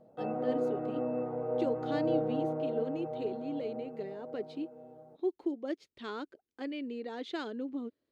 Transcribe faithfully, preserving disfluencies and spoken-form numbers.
અંતર સુધી ચોખાની વીસ કિલોની થેલી લઈને ગયા પછી હું ખૂબ જ થાક અને નિરાશા અનુભવ